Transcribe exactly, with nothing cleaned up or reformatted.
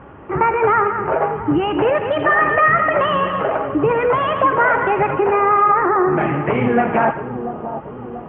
ये दिल की बात आपने दिल में दबा के रखना। मेहंदी लगा